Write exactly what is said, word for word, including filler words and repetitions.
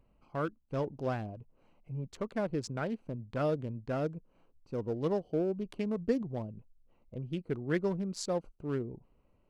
heart felt glad, and he took out his knife and dug and dug till the little hole became a big one, and he could wriggle himself through.